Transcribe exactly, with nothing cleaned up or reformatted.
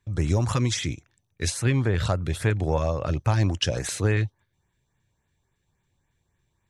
ביום חמישי, עשרים ואחד בפברואר אלפיים ותשע עשרה,